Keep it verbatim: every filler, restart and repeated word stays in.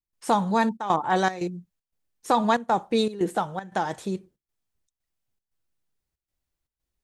สองวันต่ออะไรสองวันต่อปีหรือสองวันต่ออาทิตย์